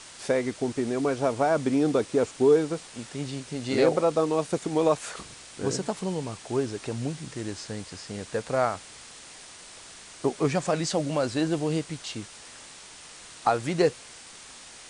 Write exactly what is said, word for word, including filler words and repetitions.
segue com o pneu, mas já vai abrindo aqui as coisas. Entendi, entendi. Lembra Eu... da nossa simulação. Você está falando uma coisa que é muito interessante, assim, até para... Eu, eu já falei isso algumas vezes, eu vou repetir. A vida é